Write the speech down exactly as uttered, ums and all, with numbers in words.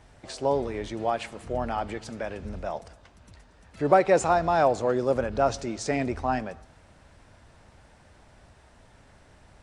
Slowly as you watch for foreign objects embedded in the belt. If your bike has high miles or you live in a dusty, sandy climate,